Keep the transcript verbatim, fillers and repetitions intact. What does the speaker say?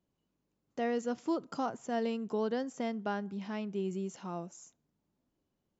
there is a food court selling Golden Sand Bun behind Daisy's house